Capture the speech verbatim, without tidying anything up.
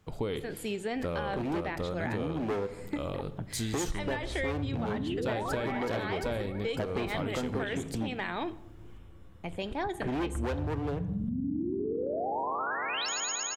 会的的那个呃支出，在在在在那个法律协会里面。I think I was in high school.